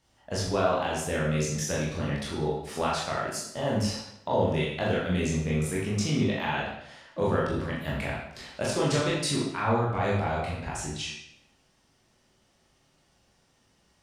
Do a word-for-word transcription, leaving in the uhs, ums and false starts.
as well as their amazing study planner tool, flashcards, and all of the other amazing things they continue to add over at Blueprint MCAT. Let's go and jump into our Bio Biochem passage.